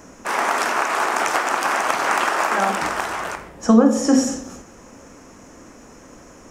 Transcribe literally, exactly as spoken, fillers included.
So let's just